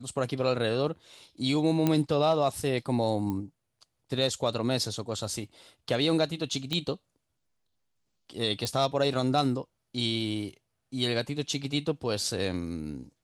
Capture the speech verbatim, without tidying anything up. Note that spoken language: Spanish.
por aquí por alrededor y hubo un momento dado hace como tres, cuatro meses o cosas así, que había un gatito chiquitito que, que estaba por ahí rondando y, y el gatito chiquitito pues em,